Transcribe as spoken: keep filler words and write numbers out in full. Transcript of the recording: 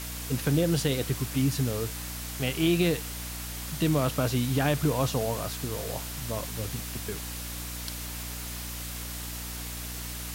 en fornemmelse af, at det kunne blive til noget. Men ikke, det må jeg også bare sige, jeg blev også overrasket over, hvor, hvor vildt det blev.